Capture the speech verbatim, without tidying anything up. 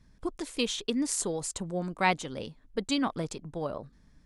Put the fish in the sauce to warm gradually, but do not let it boil.